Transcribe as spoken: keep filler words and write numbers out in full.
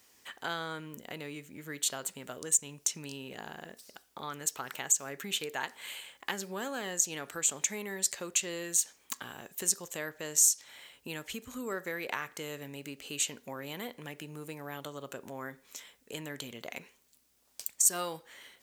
Um, I know you've you've reached out to me about listening to me uh, on this podcast, so I appreciate that. As well as, you know, personal trainers, coaches, uh, physical therapists, you know, people who are very active and maybe patient-oriented and might be moving around a little bit more in their day-to-day. So